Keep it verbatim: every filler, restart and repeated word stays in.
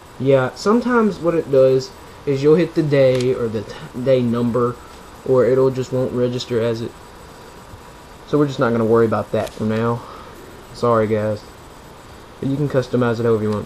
Yeah, sometimes what it does is you'll hit the day or the t day number, or it'll just won't register as it. So we're just not going to worry about that for now. Sorry guys. But you can customize it however you want.